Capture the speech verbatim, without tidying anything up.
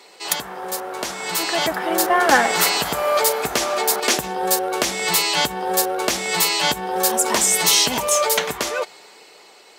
Oh my god, you're cutting back. That's fast as the shit.